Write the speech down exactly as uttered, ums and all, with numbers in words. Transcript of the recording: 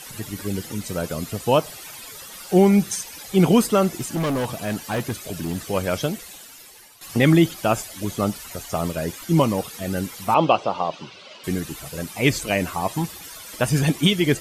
wird gegründet und so weiter und so fort. Und in Russland ist immer noch ein altes Problem vorherrschend, nämlich, dass Russland, das Zarenreich, immer noch einen Warmwasserhafen benötigt hat, einen eisfreien Hafen. Das ist ein ewiges